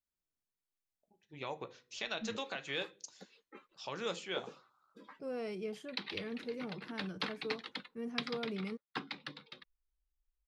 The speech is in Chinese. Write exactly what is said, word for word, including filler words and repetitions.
读摇滚，天哪，这都感觉好热血啊！对，也是别人推荐我看的。他说，因为他说里面